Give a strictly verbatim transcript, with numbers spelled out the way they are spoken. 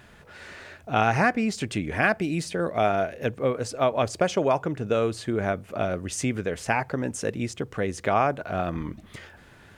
Uh, happy Easter to you. Happy Easter. Uh, a, a, a special welcome to those who have uh, received their sacraments at Easter. Praise God. Um,